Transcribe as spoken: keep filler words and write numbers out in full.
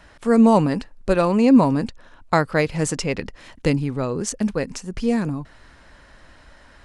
For a moment, but only a moment, Arkwright hesitated. Then he rose and went to the piano.